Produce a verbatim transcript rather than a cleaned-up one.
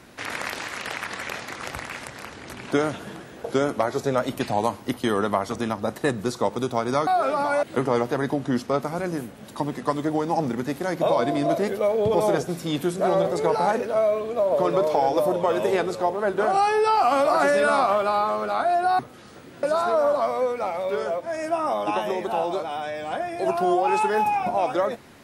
Du, du, vær så snill da, ikke ta det. Ikke gjør det, vær så snill da. Det er tredje skapet du tar i dag. Er du klar over at jeg blir konkurs på dette her, eller? Kan du, kan du ikke gå i noen andre butikker da? Ikke bare i min butikk. Det koster nesten ti tusen kroner dette skapet her. Kan du betale for bare det ene skapet, vel, du? Vær så snill da. Du, du kan få lov å betale det over to år hvis du vil. Avdrag.